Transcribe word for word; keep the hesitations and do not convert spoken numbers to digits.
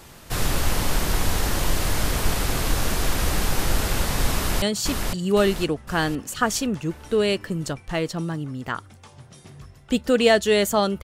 십이월 기록한 사십육 도에 근접할 전망입니다. 빅토리아주에선